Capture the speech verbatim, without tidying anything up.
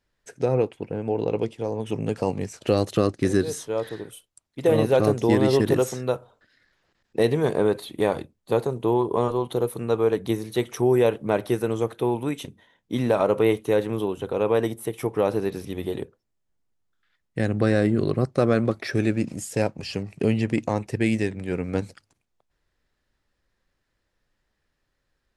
Tık daha rahat olur. Hem orada araba kiralamak zorunda kalmayız. Rahat rahat Evet, evet, gezeriz. rahat oluruz. Bir de hani Rahat zaten rahat Doğu yer Anadolu içeriz. tarafında ne değil mi? Evet ya, zaten Doğu Anadolu tarafında böyle gezilecek çoğu yer merkezden uzakta olduğu için illa arabaya ihtiyacımız olacak. Arabayla gitsek çok rahat ederiz gibi geliyor. Yani bayağı iyi olur. Hatta ben bak şöyle bir liste yapmışım. Önce bir Antep'e gidelim diyorum ben.